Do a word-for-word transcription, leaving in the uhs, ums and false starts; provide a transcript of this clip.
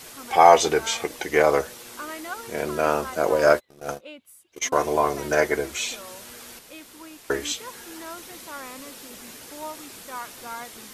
positives hooked together, and uh, that way I can uh, just run along the negatives. If we just notice our energy before we start gardening,